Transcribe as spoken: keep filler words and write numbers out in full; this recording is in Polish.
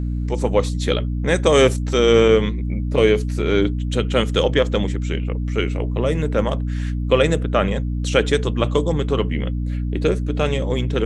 poza właścicielem. To jest, to jest częsty objaw, temu się przyjrzał. przyjrzał. Kolejny temat, kolejne pytanie, trzecie, to dla kogo my to robimy? I to jest pytanie o interes